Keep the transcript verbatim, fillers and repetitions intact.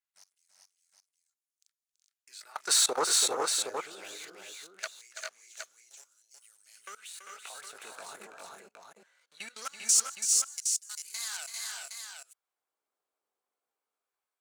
is not the source, source, source. Parts of your body, body, body. You, you, you, you.